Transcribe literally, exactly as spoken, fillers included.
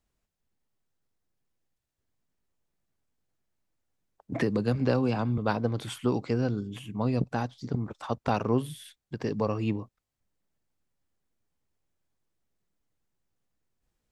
بتبقى جامدة أوي يا عم، بعد ما تسلقه كده المية بتاعته دي لما بتتحط على الرز بتبقى رهيبة.